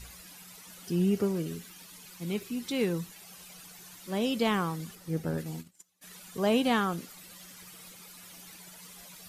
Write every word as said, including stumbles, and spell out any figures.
Do you believe? And if you do, lay down your burdens. Lay down